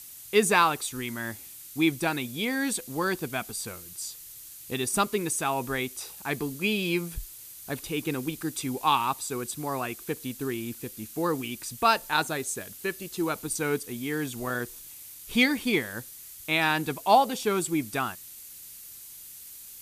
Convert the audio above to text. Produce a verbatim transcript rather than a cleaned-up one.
is Alex Reamer. We've done a year's worth of episodes. It is something to celebrate. I believe I've taken a week or two off, so it's more like fifty-three, fifty-four weeks. But as I said, fifty-two episodes, a year's worth. Here, here. And of all the shows we've done,